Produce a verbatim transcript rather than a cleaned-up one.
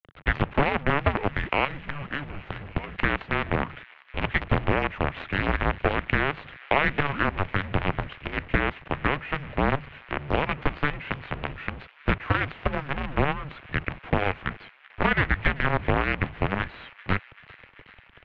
It's a proud member of the I Hear Everything Podcast Network. Looking to launch or scale your podcast? I Hear Everything delivers podcast production, growth, and monetization solutions that transform your lives into profits. Ready to give your brand a voice?